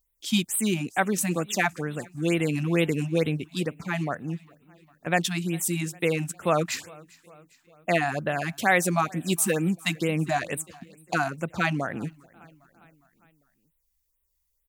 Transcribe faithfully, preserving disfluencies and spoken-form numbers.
keep seeing every single chapter is like waiting and waiting and waiting to eat a pine marten. Eventually he sees Bane's cloak and uh, carries him off and eats him, thinking that it's uh, the pine marten.